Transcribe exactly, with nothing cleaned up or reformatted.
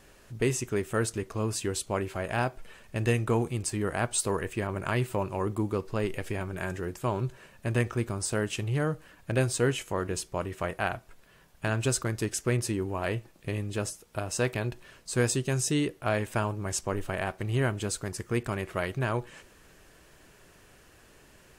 Basically, firstly close your Spotify app and then go into your App Store if you have an iPhone, or Google Play if you have an Android phone, and then click on search in here and then search for the Spotify app. And I'm just going to explain to you why in just a second. So as you can see, I found my Spotify app in here. I'm just going to click on it right now.